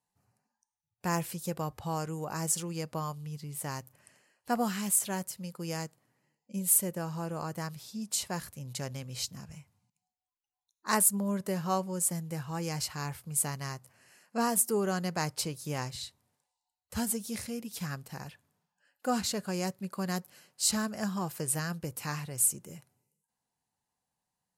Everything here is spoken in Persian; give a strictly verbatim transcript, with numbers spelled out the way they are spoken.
برفی که با پارو از روی بام می ریزد و با حسرت می گوید این صداها رو آدم هیچ وقت اینجا نمی شنوه. از مرده ها و زنده هایش حرف می زند و از دوران بچگیش. تازگی خیلی کمتر. گاه شکایت می کند شمع حافظه‌ام به ته رسیده.